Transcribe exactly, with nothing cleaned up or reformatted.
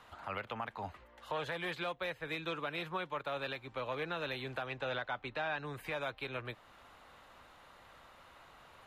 Alberto Marco. José Luis López, edil de Urbanismo y portavoz del equipo de gobierno del Ayuntamiento de la capital, ha anunciado aquí en los micrófonos